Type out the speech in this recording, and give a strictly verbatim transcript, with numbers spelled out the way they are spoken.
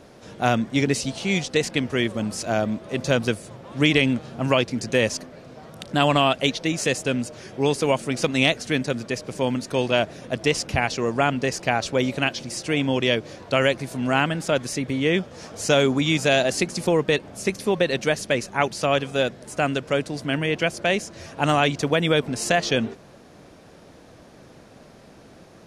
Um, you're going to see huge disk improvements um, in terms of reading and writing to disk. Now on our H D systems, we're also offering something extra in terms of disk performance called a, a disk cache or a RAM disk cache, where you can actually stream audio directly from RAM inside the C P U. So we use a, a sixty-four bit address space outside of the standard Pro Tools memory address space and allow you to, when you open a session,